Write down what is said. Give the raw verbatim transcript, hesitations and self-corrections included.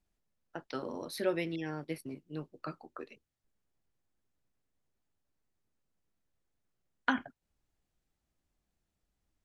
あとスロベニアですね、のごカ国で。あ、